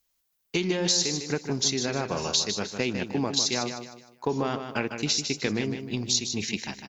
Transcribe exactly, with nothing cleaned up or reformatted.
Ella sempre considerava la seva feina comercial com a artísticament insignificant.